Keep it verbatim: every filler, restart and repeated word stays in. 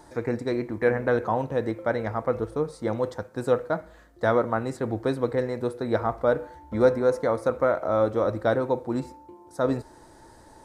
बघेल जी का ये Twitter handle account है, देख पा रहे हैं यहाँ पर दोस्तों सीएमओ छत्तीसगढ़ का, जहाँ पर माननीय श्री भूपेश बघेल ने दोस्तों यहाँ पर युवा दिवस के अवसर पर जो अधिकारियों को पुलिस सब